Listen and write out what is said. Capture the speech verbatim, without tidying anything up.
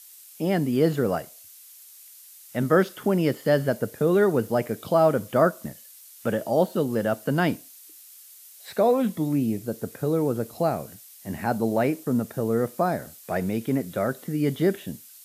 and the Israelites. In verse twenty it says that the pillar was like a cloud of darkness, but it also lit up the night. Scholars believe that the pillar was a cloud and had the light from the pillar of fire by making it dark to the Egyptians,